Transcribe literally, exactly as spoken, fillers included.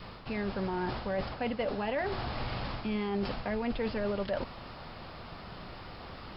here in Vermont, where it's quite a bit wetter and our winters are a little bit